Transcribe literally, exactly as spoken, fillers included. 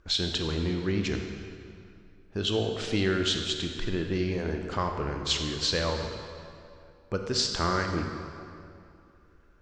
us into a new region. His old fears of stupidity and incompetence reassailed him, but this time he